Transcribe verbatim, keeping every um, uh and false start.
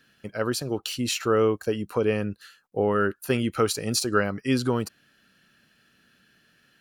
And every single keystroke that you put in or thing you post to Instagram is going to